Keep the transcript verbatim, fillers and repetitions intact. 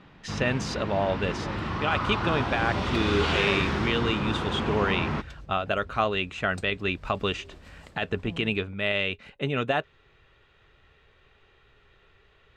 sense of all this. You know, I keep going back to a really useful story uh, that our colleague Sharon Begley published at the beginning of May. And, you know, that